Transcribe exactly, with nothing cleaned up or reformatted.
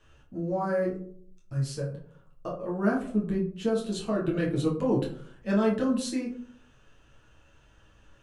Why, I said, a, a raft would be just as hard to make as a boat, and I don't see.